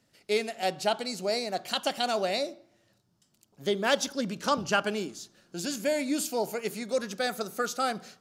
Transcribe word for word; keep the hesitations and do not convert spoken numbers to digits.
in a Japanese way, in a katakana way, they magically become Japanese. This is very useful for if you go to Japan for the first time